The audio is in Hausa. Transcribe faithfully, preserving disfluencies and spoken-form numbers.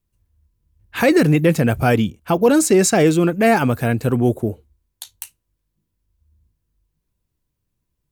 Haidar ne ɗanta na fari, haƙurinsa ya sa ya zo na ɗaya a makarantar boko.